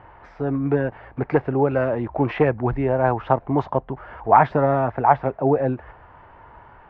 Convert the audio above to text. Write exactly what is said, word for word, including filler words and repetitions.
مثل الولا يكون شاب، وهذه راهو شرط مسقط، وعشرة في العشرة الأوائل